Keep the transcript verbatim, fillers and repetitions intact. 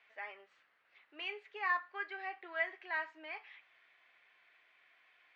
science means कि आपको जो है ट्वेल्थ क्लास में